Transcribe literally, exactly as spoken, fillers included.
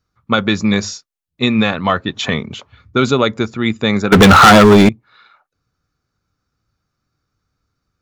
my business in that market change? Those are like the three things that have been highly